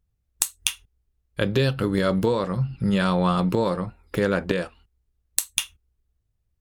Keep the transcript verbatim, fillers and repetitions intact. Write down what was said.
Adek i wi aboro nyao wang aboro kelo adek.